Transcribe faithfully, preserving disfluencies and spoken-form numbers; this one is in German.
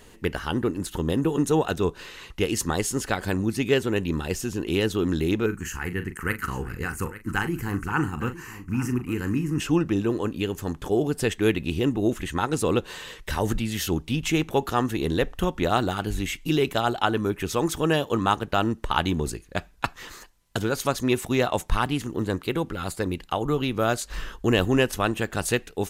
mit der Hand und Instrumente und so. Also der ist meistens gar kein Musiker, sondern die meisten sind eher so im Leben gescheiterte Crackraucher. Ja, so. Und da die keinen Plan haben, wie sie mit ihrer miesen Schulbildung und ihre vom Droge zerstörte Gehirn beruflich machen sollen, kaufen die sich so D J-Programm für ihren Laptop, ja, laden sich illegal alle möglichen Songs runter und machen dann Partymusik. Also das, was mir früher auf Partys mit unserem Ghetto-Blaster mit Auto-Reverse und einer hundertzwanziger Kassette auf